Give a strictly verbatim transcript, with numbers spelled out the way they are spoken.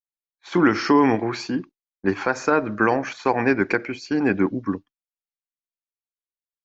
Sous le chaume roussi, les façades blanches s'ornaient de capucines et de houblons.